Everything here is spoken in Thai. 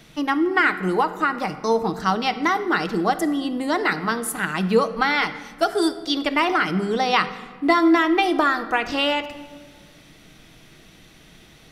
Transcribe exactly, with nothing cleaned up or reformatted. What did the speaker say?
น้ำหนักหรือว่าความใหญ่โตของเขาเนี่ยนั่นหมายถึงว่าจะมีเนื้อหนังมังสาเยอะมากก็คือกินกันได้หลายมื้อเลยอ่ะดังนั้นในบางประเทศ